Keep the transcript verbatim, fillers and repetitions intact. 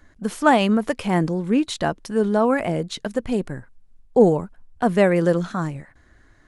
the flame of the candle reached up to the lower edge of the paper, or a very little higher.